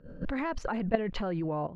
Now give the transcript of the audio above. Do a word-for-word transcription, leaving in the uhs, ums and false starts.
Perhaps I had better tell you all